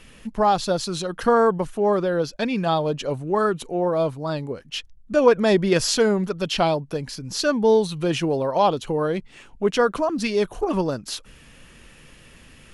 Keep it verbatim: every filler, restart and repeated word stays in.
processes occur before there is any knowledge of words or of language, though it may be assumed that the child thinks in symbols, visual or auditory, which are clumsy equivalents.